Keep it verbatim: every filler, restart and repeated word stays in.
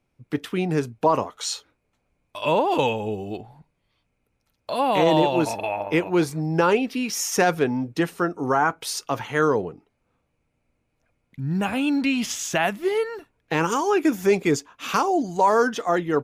between his buttocks. Oh. Oh. And it was it was ninety-seven different wraps of heroin. ninety-seven? And all I can think is, how large are your